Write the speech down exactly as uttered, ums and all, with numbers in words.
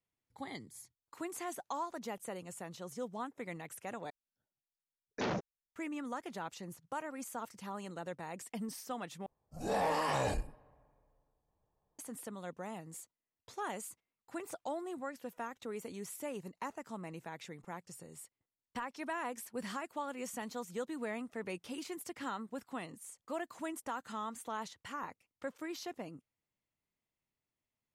Quince. Quince has all the jet-setting essentials you'll want for your next getaway. Premium luggage options, buttery soft Italian leather bags, and so much more. And similar brands. Plus, Quince only works with factories that use safe and ethical manufacturing practices. Pack your bags with high-quality essentials you'll be wearing for vacations to come with Quince. Go to quince.com slash pack for free shipping.